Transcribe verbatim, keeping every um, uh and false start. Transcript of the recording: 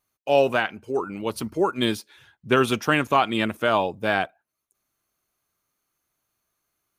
all that important. What's important is there's a train of thought in the N F L that